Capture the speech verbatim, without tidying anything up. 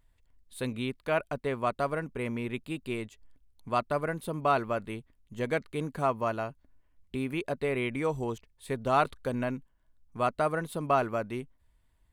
ਸੰਗੀਤਕਾਰ ਅਤੇ ਵਾਤਾਵਰਣ ਪ੍ਰੇਮੀ ਰਿਕੀ ਕੇਜ, ਵਾਤਾਵਰਣ ਸੰਭਾਲਵਾਦੀ ਜਗਤ ਕਿਨਖਾਬਵਾਲਾ, ਟੀਵੀ ਅਤੇ ਰੇਡੀਓ ਹੋਸਟ ਸਿਧਾਰਥ ਕੰਨਨ, ਵਾਤਾਵਰਣ ਸੰਭਾਲਵਾਦੀ